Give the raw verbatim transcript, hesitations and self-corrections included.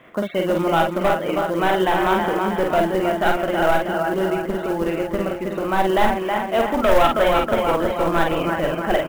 Questo المناسبات Somaliland maanta inta bandhiga afar iyo labaatan gudoodii ka soo wareegtay markii Somaliland ay ku dhawaaqday ka qodobada Soomaaliya inta kale